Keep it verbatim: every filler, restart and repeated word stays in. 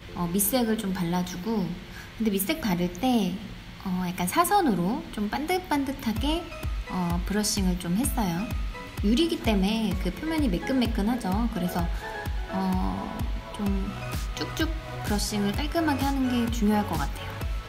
어, 밑색을 좀 발라주고, 근데 밑색 바를 때 어, 약간 사선으로 좀 반듯반듯하게 어, 브러싱을 좀 했어요. 유리기 때문에 그 표면이 매끈매끈하죠. 그래서 어, 좀 쭉쭉 브러싱을 깔끔하게 하는 게 중요할 것 같아요.